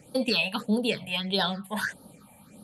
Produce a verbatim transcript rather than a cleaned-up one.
先点一个红点点这样子。